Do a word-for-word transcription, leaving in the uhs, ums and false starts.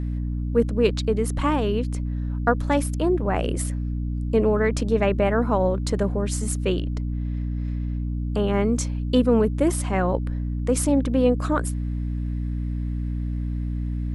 with which it is paved are placed endways in order to give a better hold to the horse's feet. And even with this help, they seem to be in constant